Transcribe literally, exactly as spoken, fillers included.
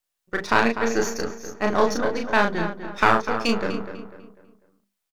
Brittonic resistance, and ultimately founded a powerful kingdom